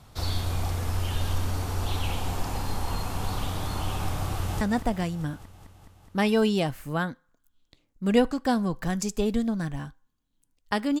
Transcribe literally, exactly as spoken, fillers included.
あなたが今、迷いや不安、無力感を感じているのなら、アグニ